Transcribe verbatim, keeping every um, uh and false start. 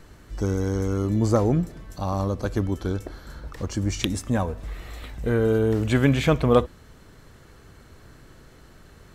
muzeum, ale takie buty oczywiście istniały. W dziewięćdziesiątym roku